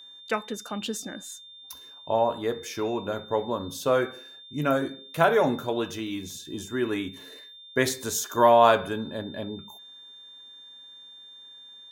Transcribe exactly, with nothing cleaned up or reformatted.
doctor's consciousness? Oh, yep, sure, no problem. So, you know, cardio-oncology is, is really best described and, and, and